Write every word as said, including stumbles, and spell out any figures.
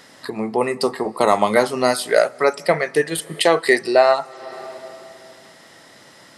que muy bonito, que Bucaramanga es una ciudad, prácticamente yo he escuchado que es la